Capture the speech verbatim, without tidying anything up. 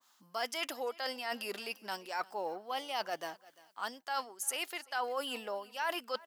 Budget ಹೋಟೆಲ್ನ್ಯಾಗ್ ಇರ್ಲಿಕ್ಕೆ ನಂಗೆ ಯಾಕೋ ಒಲ್ಲೆ ಆಗದ. ಅಂತಾವು ಸೇಫ್ ಇರ್ತಾವೋ ಇಲ್ಲೋ ಯಾರಿಗ್ ಗೊತ್ತು.